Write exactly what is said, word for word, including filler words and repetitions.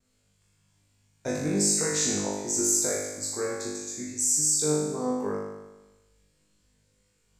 Administration of his estate was granted to his sister Margaret.